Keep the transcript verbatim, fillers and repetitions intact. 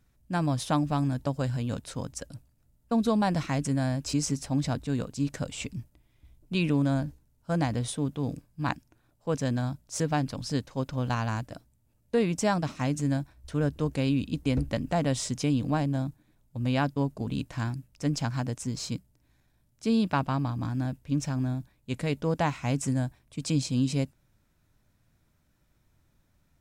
那么双方呢都会很有挫折。动作慢的孩子呢，其实从小就有迹可循，例如呢喝奶的速度慢，或者呢吃饭总是拖拖拉拉的。对于这样的孩子呢，除了多给予一点等待的时间以外呢，我们也要多鼓励他，增强他的自信。建议爸爸妈妈呢，平常呢也可以多带孩子呢去进行一些